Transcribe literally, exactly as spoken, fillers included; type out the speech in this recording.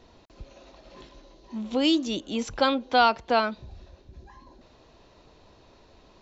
выйди из контакта